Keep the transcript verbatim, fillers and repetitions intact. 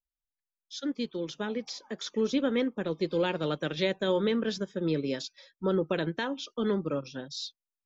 Són títols vàlids exclusivament per al titular de la targeta o membres de famílies, monoparentals o nombroses.